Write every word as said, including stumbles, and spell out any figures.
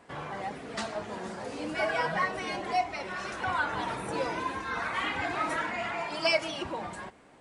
Inmediatamente Pepito apareció y le dijo: